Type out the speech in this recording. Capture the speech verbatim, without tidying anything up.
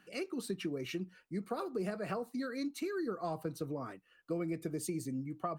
ankle situation, you probably have a healthier interior offensive line going into the season. You probably